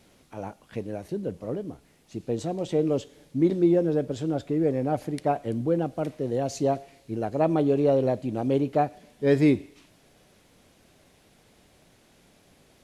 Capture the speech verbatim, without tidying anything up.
a la generación del problema. Si pensamos en los mil millones de personas que viven en África, en buena parte de Asia y la gran mayoría de Latinoamérica, es decir,